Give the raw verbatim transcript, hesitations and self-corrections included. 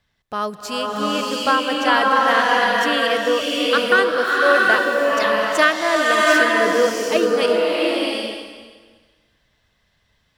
ꯄꯥꯎꯆꯦꯒꯤ ꯅꯨꯄꯥꯃꯆꯥꯗꯨꯅ ꯆꯦ ꯑꯗꯨ ꯑꯍꯥꯟꯕ ꯐ꯭ꯂꯣꯔꯗ ꯆꯞ ꯆꯥꯅ ꯂꯪꯁꯤꯟꯕꯗꯨ ꯑꯩ ꯉꯛꯏ꯫